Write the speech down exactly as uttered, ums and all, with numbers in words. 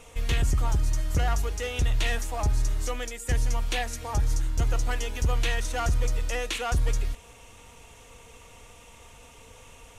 Fly off a day in the Air Force. So many cents in my passports. Dumped up honey and give a man shots. Make the exhaust, make the